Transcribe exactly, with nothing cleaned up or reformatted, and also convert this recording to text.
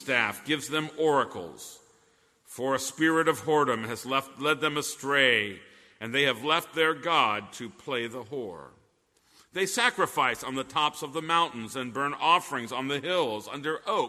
staff gives them oracles. For a spirit of whoredom has left, led them astray, and they have left their God to play the whore. They sacrifice on the tops of the mountains and burn offerings on the hills under oaks